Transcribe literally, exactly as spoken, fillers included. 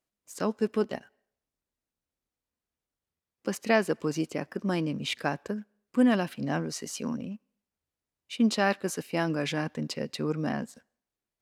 sau pe podea. Păstrează poziția cât mai nemișcată până la finalul sesiunii și încearcă să fie angajat în ceea ce urmează.